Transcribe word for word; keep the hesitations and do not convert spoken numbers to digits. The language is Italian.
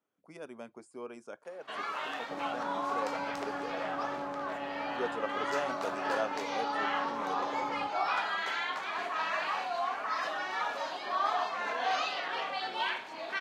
Qui arriva in queste ore Isaac Herzog, il viaggio rappresenta, ha dichiarato Herzog.